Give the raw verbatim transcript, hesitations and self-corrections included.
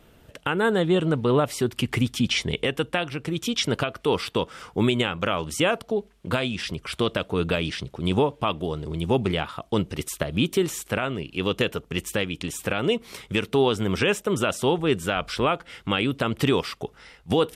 Она, наверное, была все-таки критичной. Это так же критично, как то, что у меня брал взятку гаишник. Что такое гаишник? У него погоны, у него бляха. Он представитель страны. И вот этот представитель страны виртуозным жестом засовывает за обшлаг мою там трешку. Вот